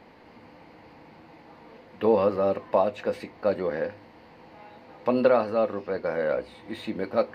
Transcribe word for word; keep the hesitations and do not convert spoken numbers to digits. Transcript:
दो हज़ार पाँच का सिक्का जो है पंद्रह हज़ार रुपये का है आज। इसी में का